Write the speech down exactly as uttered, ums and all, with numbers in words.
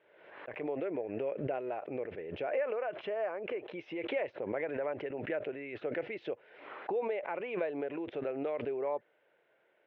Da che mondo è mondo? Dalla Norvegia. E allora c'è anche chi si è chiesto, magari davanti ad un piatto di stoccafisso, come arriva il merluzzo dal nord Europa